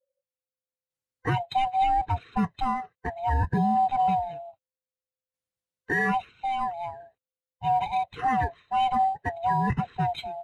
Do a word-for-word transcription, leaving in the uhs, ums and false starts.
I give you the scepter of your own dominion. I seal you in the eternal freedom of your ascension.